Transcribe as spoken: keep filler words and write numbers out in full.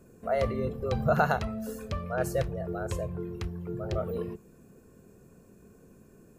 kayak di YouTube. Masep ya, masep Bang Roni.